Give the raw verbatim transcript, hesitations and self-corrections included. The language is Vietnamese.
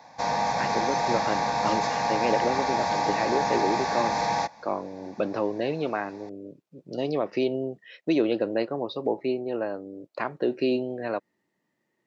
À, trong lúc hoạt hình, ừ, thì ngay đợt đó có phim hoạt hình thì hai đứa sẽ rủ đứa con. Còn bình thường nếu như mà nếu như mà phim ví dụ như gần đây có một số bộ phim như là Thám Tử Kiên hay là